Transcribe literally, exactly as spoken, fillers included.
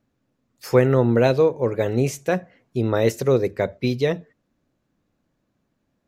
Fue nombrado organista y maestro de capilla.